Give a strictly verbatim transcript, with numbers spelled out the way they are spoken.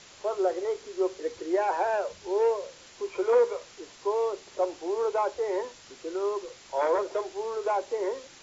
पर लगने की जो प्रक्रिया है वो कुछ लोग इसको संपूर्ण गाते हैं, कुछ लोग और संपूर्ण गाते हैं।